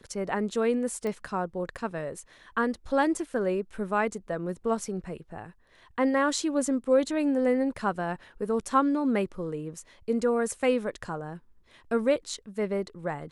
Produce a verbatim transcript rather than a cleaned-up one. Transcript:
and joined the stiff cardboard covers, and plentifully provided them with blotting paper. And now she was embroidering the linen cover with autumnal maple leaves in Dora's favourite colour, a rich, vivid red.